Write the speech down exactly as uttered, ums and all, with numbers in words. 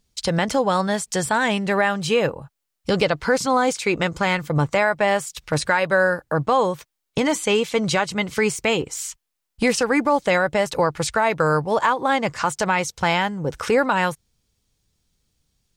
to mental wellness designed around you. You'll get a personalized treatment plan from a therapist, prescriber, or both in a safe and judgment-free space. Your Cerebral therapist or prescriber will outline a customized plan with clear milestones